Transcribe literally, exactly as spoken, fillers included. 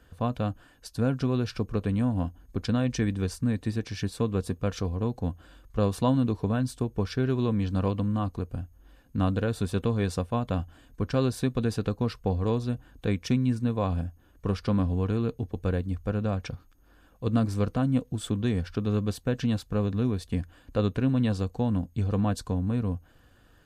Фата стверджували, що проти нього, починаючи від весни тисяча шістсот двадцять першого року, православне духовенство поширювало між народом наклепи. На адресу святого Єсафата почали сипатися також погрози та й чинні зневаги, про що ми говорили у попередніх передачах. Однак звертання у суди щодо забезпечення справедливості та дотримання закону і громадського миру